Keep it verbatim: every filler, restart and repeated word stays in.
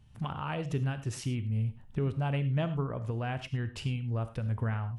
My eyes did not deceive me. There was not a member of the Latchmere team left on the ground.